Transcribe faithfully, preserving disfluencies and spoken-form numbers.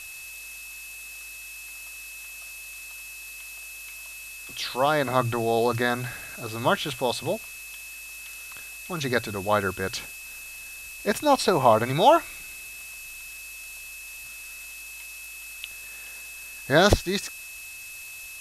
Try and hug the wall again as much as possible. Once you get to the wider bit, it's not so hard anymore. Yes, these